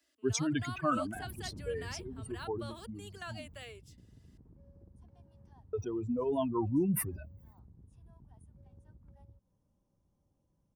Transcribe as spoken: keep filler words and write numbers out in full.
Return to Capernaum after some days. It was reported that there was no longer room for them.